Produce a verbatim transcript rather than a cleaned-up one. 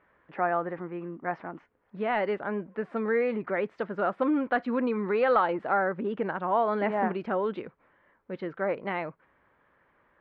try all the different vegan restaurants. Yeah, it is, and there's some really great stuff as well. Some that you wouldn't even realise are vegan at all unless yeah. somebody told you, which is great now.